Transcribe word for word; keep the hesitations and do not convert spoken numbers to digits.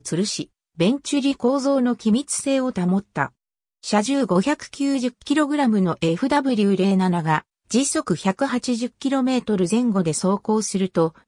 吊るし、ベンチュリ構造の気密性を保った。車重 ごひゃくきゅうじゅっキログラム の エフダブリューゼロなな が時速 ひゃくはちじゅっキロメートル 前後で走行すると